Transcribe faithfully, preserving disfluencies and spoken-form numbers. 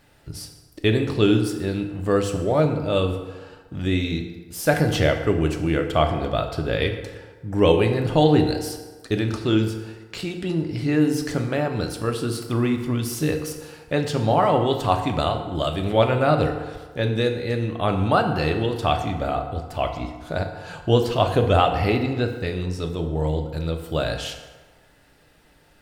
It includes in verse one of the second chapter, which we are talking about today, growing in holiness. It includes keeping his commandments, verses three through six. And tomorrow we'll talk about loving one another. And then in on Monday we'll talk about we'll talk we'll talk about hating the things of the world and the flesh.